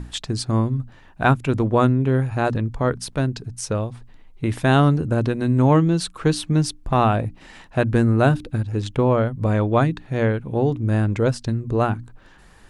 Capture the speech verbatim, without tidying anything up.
reached his home, after the wonder had in part spent itself, he found that an enormous Christmas pie had been left at his door by a white-haired old man dressed in black.